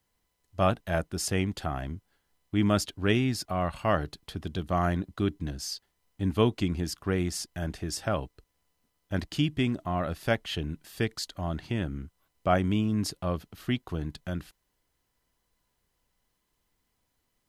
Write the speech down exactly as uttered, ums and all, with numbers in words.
But at the same time, we must raise our heart to the divine goodness, invoking His grace and His help, and keeping our affection fixed on Him by means of frequent and